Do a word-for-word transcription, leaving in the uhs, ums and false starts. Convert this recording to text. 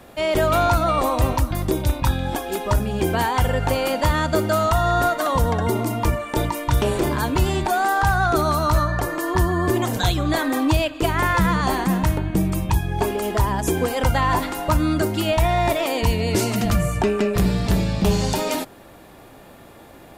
Pero y por mi parte he dado todo, amigo. Uy, no soy una muñeca que le das cuerda cuando quieres.